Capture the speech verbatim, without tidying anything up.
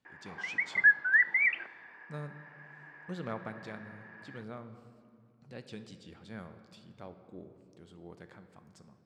一件事情。那为什么要搬家呢？基本上在前几集好像有提到过，就是我在看房子嘛。